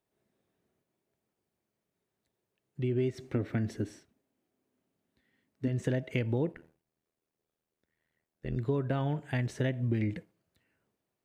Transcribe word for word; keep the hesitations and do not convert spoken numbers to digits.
Device preferences. Then select about. Then go down and select build.